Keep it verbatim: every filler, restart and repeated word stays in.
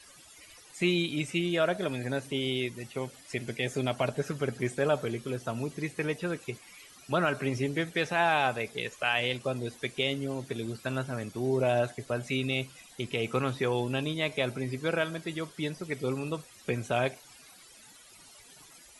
Sí, y sí, ahora que lo mencionas, sí, de hecho, siento que es una parte súper triste de la película. Está muy triste el hecho de que, bueno, al principio empieza de que está él cuando es pequeño, que le gustan las aventuras, que fue al cine y que ahí conoció una niña que al principio realmente yo pienso que todo el mundo pensaba